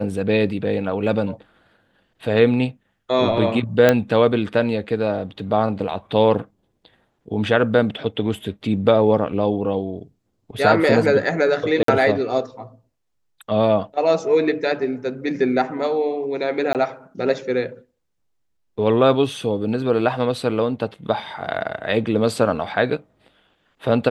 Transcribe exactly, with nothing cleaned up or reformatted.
زبادي باين او لبن، فاهمني؟ اه وبتجيب اه. بان توابل تانية كده بتبقى عند العطار، ومش عارف بقى بتحط جوزة الطيب بقى، ورق لورا و... يا وساعات عم في ناس احنا احنا بتحط داخلين على عيد قرفة. الاضحى. اه خلاص قول لي بتاعت تتبيلة اللحمة و- ونعملها لحم بلاش فراخ. والله بص، هو بالنسبة للحمة مثلا لو انت هتذبح آه، عجل مثلا او حاجة، فانت